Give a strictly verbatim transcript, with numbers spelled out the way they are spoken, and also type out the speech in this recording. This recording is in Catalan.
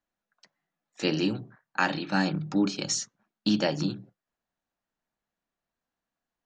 Feliu arriba a Empúries i d'allí